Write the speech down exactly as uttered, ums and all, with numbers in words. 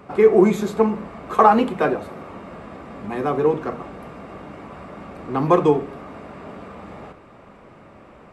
कि वही सिस्टम खड़ा नहीं किया जा सकता। मैं इसका विरोध करना। नंबर दो,